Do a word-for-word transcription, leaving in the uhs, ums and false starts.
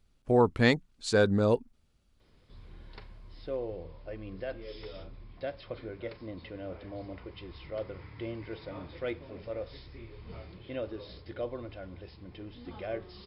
"Poor Pink," said Milt. So, I mean, that's, that's what we're getting into now at the moment, which is rather dangerous and frightful for us. You know, this, the government aren't listening to us, the guards